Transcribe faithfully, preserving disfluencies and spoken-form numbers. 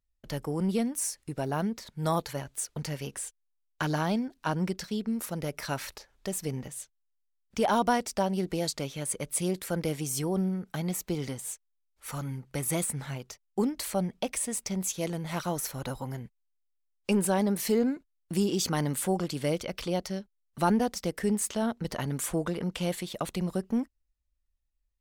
Patagoniens über Land nordwärts unterwegs, allein angetrieben von der Kraft des Windes. Die Arbeit Daniel Bärstechers erzählt von der Vision eines Bildes, von Besessenheit und von existenziellen Herausforderungen. In seinem Film »Wie ich meinem Vogel die Welt erklärte« wandert der Künstler mit einem Vogel im Käfig auf dem Rücken